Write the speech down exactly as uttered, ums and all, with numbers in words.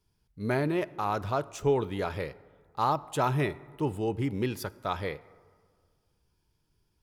میں نے آدھا چھوڑ دیا ہے، آپ چاہیں تو وہ بھی مل سکتا ہے۔